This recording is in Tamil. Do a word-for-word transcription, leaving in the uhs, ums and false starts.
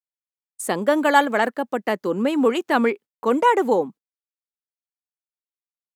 சங்கங்களால் வளர்க்கப்பட்ட தொன்மை மொழி தமிழ். கொண்டாடுவோம்!